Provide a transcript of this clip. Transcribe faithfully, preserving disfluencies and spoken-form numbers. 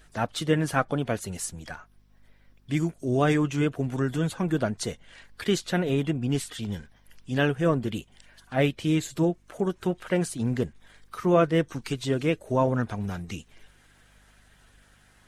납치되는 사건이 발생했습니다. 미국 오하이오주에 본부를 둔 선교단체 크리스찬 에이드 미니스트리는 이날 회원들이 아이티의 수도 포르토 프랭스 인근 크루아데 부케 지역의 고아원을 방문한 뒤